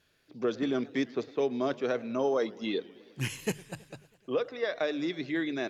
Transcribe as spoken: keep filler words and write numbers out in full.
Brazilian pizza so much you have no idea. Luckily, I, I live here in a